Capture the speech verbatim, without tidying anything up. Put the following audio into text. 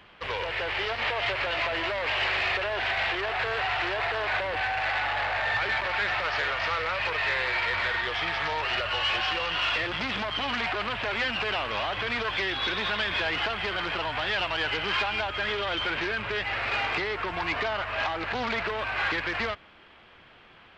setecientos setenta y dos, tres siete siete dos. Hay protestas en la sala porque el nerviosismo y la confusión... El mismo público no se había enterado. Ha tenido que, precisamente a instancias de nuestra compañera María Jesús Canga, ha tenido el presidente que comunicar al público que efectivamente...